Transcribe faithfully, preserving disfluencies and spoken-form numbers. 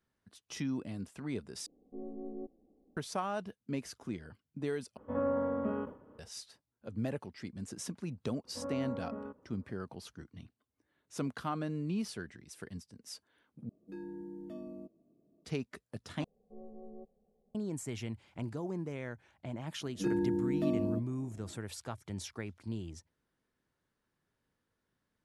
It's two and three of this. Prasad makes clear there is a list of medical treatments that simply don't stand up to empirical scrutiny. Some common knee surgeries, for instance, take a tiny incision and go in there and actually sort of debride and remove those sort of scuffed and scraped knees.